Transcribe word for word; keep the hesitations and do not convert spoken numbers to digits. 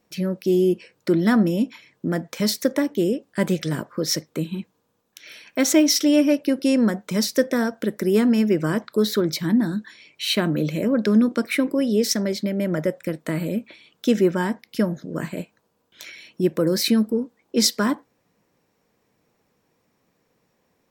विधियों की तुलना में मध्यस्थता के अधिक लाभ हो सकते हैं। ऐसा इसलिए है क्योंकि मध्यस्थता प्रक्रिया में विवाद को सुलझाना शामिल है और दोनों पक्षों को ये समझने में मदद करता है कि विवाद क्यों हुआ है। ये पड़ोसियों को इस बात